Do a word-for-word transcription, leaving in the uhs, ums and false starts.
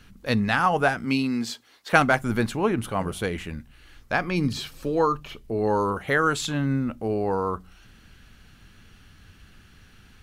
And now that means, it's kind of back to the Vince Williams conversation, that means Fort or Harrison or